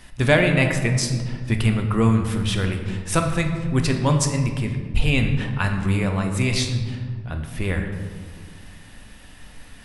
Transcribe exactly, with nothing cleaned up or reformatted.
The very next instant there came a groan from Shirley, something which at once indicated pain and realization and fear.